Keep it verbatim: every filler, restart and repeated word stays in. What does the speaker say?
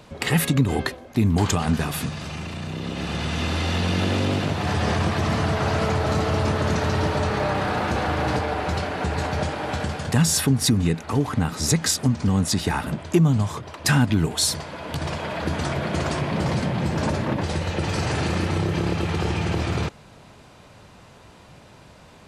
Kräftigen Ruck, den Motor anwerfen. Das funktioniert auch nach sechsundneunzig Jahren immer noch tadellos.